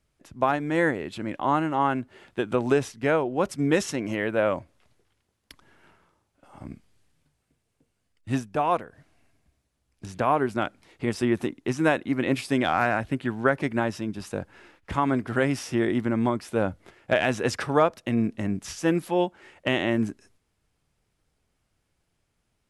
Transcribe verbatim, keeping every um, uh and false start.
by marriage. I mean, on and on the, the list go. What's missing here, though? Um, his daughter. His daughter's not here. So you think, isn't that even interesting? I, I think you're recognizing just a common grace here, even amongst the, as, as corrupt and, and sinful and, and